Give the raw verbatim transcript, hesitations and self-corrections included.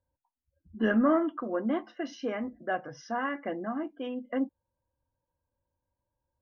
De man koe net foarsjen dat de saken neitiid in